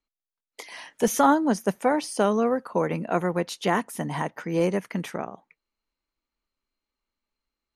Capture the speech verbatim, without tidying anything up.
The song was the first solo recording over which Jackson had creative control.